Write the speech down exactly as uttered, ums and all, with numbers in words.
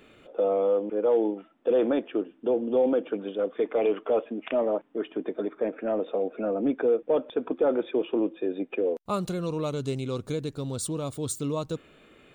erau trei meciuri, două, două meciuri deja, fiecare juca semifinala, eu știu, te califica în finală sau în finală mică, poate se putea găsi o soluție, zic eu. Antrenorul arădenilor crede că măsura a fost luată